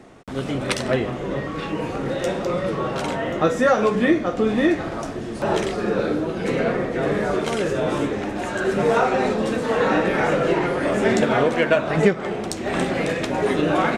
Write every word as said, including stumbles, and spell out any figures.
दो तीन आइए। हंसिए अनूप जी, अतुल जी। Thank you.